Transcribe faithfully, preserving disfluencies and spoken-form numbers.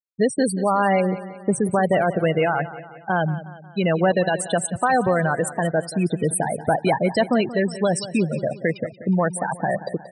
This is why this is why they are the way they are. Um, you know, whether that's justifiable or not is kind of up to you to decide. But yeah, it definitely there's less humor though, for sure, and more satire to,